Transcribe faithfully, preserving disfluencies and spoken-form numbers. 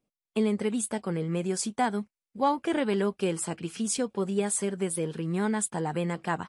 En la entrevista con el medio citado, Walker reveló que el sacrificio podía ser desde el riñón hasta la vena cava,